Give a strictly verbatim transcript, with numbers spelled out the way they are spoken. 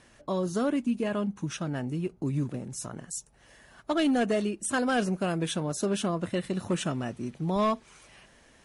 آزار دیگران پوشاننده عیوب انسان است. آقای نادلی سلام عرض می‌کنم به شما. صبح شما بخیر، خیلی خوش آمدید. ما